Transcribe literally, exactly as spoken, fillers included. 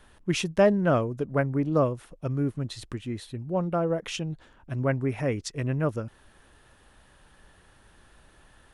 We should then know that when we love, a movement is produced in one direction, and when we hate, in another.